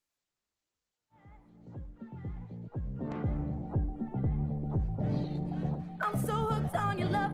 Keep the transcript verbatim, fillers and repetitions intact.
I'm so hooked on your love.